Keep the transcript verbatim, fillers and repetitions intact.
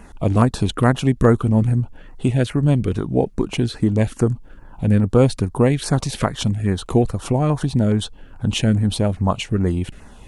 A light has gradually broken on him. He has remembered at what butcher's he left them, and in a burst of grave satisfaction he has caught a fly off his nose and shown himself much relieved.